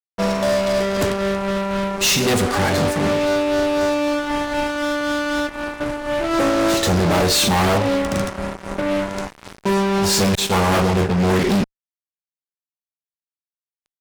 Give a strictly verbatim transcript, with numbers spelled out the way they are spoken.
She never cries over me. She told me about his smile. The same smile I wanted the more to eat.